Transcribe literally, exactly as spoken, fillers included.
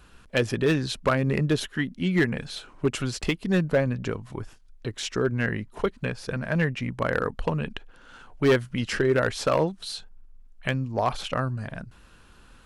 as it is by an indiscreet eagerness, which was taken advantage of with extraordinary quickness and energy by our opponent. We have betrayed ourselves and lost our man.